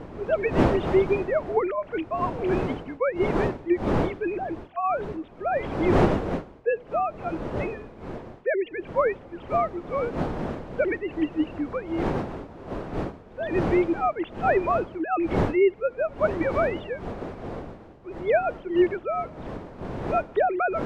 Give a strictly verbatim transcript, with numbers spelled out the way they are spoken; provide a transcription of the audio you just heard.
Damit ich mich wegen der hohen Offenbarungen nicht überhebe, lügt Bibel ein Pfahl ins Fleischtier des Satans Engel, der mich mit Fäusten schlagen soll, damit ich mich nicht überhebe. Seinetwegen habe ich dreimal zum Herrn gefleht, dass er von mir weiche. Und er hat zu mir gesagt, lass dir an meiner